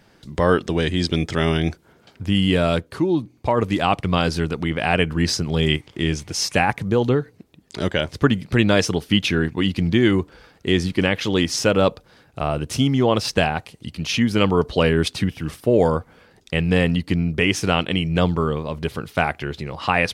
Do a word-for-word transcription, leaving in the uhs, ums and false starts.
Bart, the way he's been throwing. The uh, cool part of the optimizer that we've added recently is the stack builder. Okay. It's a pretty, pretty nice little feature. What you can do is you can actually set up uh, the team you want to stack. You can choose the number of players, two through four, and then you can base it on any number of, of different factors. You know, highest